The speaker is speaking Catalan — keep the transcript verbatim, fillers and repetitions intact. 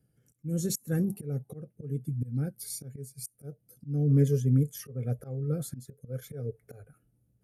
No és estrany que l'acord polític de maig s'hagués estat nou mesos i mig sobre la taula sense poder-se adoptar.